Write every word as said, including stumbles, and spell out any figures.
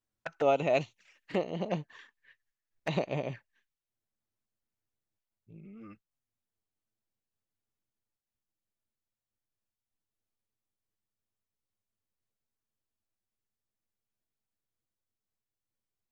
ตัวแทนอืม